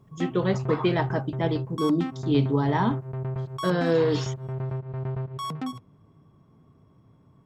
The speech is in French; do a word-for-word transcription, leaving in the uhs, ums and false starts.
je t'aurais souhaité la capitale économique qui est Douala. Euh,